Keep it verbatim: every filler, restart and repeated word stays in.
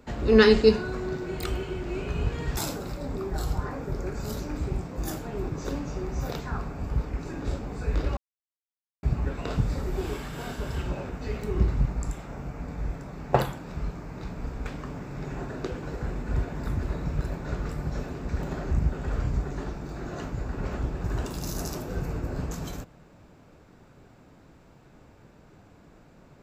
Enak iki.